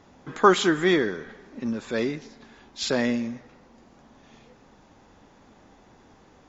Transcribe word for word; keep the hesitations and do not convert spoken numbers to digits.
persevere in the faith, saying,